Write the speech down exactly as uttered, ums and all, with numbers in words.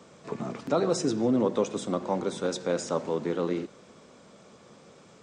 po narodu. Da li vas je zbunilo to što su na kongresu S P S-a aplaudirali